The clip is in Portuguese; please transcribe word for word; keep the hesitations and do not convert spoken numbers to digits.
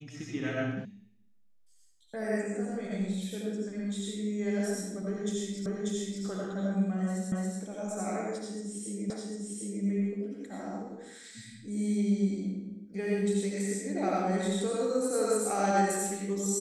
que se virar. É, exatamente. Felizmente é assim, quando a gente, quando a gente escolhe um caminho mais, mais para as artes, assim, artes, assim, é meio complicado. E, e a gente tem que se virar, né? De todas essas áreas que você